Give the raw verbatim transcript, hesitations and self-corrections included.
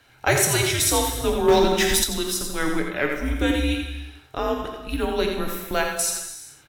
isolate yourself from the world and choose to live somewhere where everybody, um, you know, like reflects